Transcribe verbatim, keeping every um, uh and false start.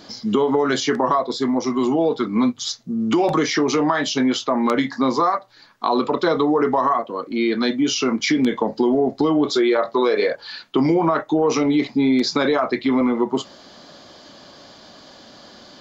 Доволі ще багато собі можу дозволити. Добре, що вже менше, ніж там рік назад, але проте доволі багато. І найбільшим чинником впливу, впливу це і артилерія. Тому на кожен їхній снаряд, який вони випускають,